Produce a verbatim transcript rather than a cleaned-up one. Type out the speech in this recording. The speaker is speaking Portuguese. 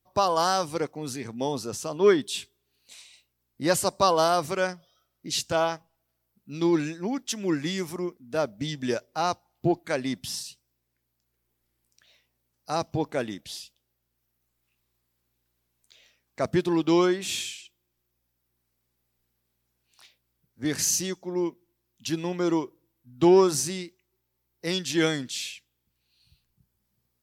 palavra com os irmãos essa noite, e essa palavra está no último livro da Bíblia, Apocalipse. Apocalipse. Capítulo dois, versículo de número doze em diante.